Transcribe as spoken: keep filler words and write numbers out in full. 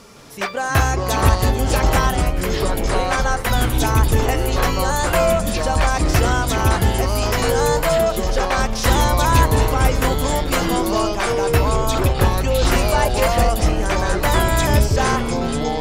Se branca, e o jacaré que encontrei lá na França. É Filiano, chama que chama. É Filiano, chama que chama. Faz um grupo e convoca a Capão, que hoje vai ter festinha na lancha.